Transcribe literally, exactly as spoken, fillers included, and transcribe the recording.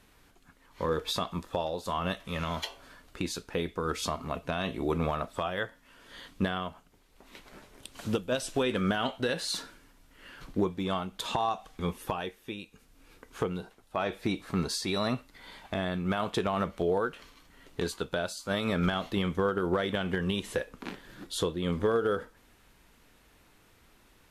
or if something falls on it, you know, piece of paper or something like that, you wouldn't want to fire. Now, the best way to mount this would be on top of five feet from the five feet from the ceiling, and mount it on a board is the best thing, and mount the inverter right underneath it. So the inverter